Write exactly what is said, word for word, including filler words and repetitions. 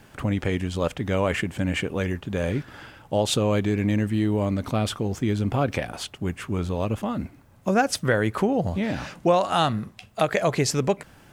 twenty pages left to go. I should finish it later today. Also, I did an interview on the Classical Theism podcast, which was a lot of fun. Oh, that's very cool. Yeah. Well, um, okay, okay. So the book